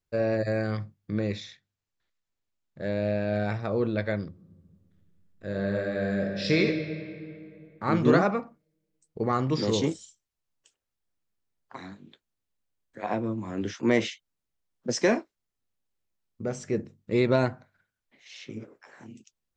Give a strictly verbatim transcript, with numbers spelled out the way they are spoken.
آه ماشي. آه هقول لك انا. آه شيء عنده مهم. رقبة وما عندوش ماشي. راس. عنده رقبة وما عندوش، ماشي. بس كده. بس كده، ايه بقى؟ شيء عنده